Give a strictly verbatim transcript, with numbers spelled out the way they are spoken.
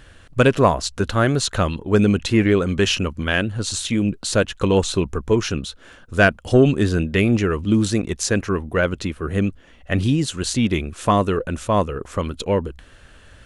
But at last the time has come when the material ambition of man has assumed such colossal proportions that home is in danger of losing its center of gravity for him, and he is receding farther and farther from its orbit.